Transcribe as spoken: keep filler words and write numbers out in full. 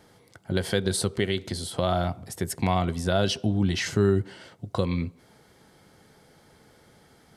le fait de s'opérer, que ce soit esthétiquement le visage ou les cheveux, ou comme